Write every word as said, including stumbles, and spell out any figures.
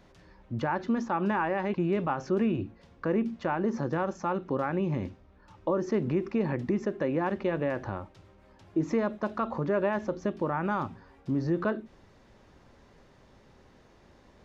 जांच में सामने आया है कि ये बांसुरी करीब चालीस हजार साल पुरानी है और इसे गीत की हड्डी से तैयार किया गया था। इसे अब तक का खोजा गया सबसे पुराना म्यूजिकल